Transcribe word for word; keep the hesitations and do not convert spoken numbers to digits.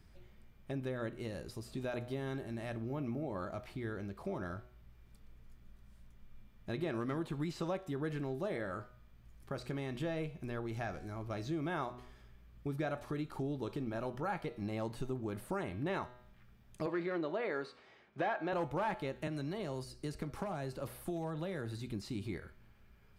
And there it is. Let's do that again and add one more up here in the corner. And again, remember to reselect the original layer. Press Command J, and there we have it. Now if I zoom out, we've got a pretty cool looking metal bracket nailed to the wood frame. Now, over here in the layers, that metal bracket and the nails is comprised of four layers, as you can see here.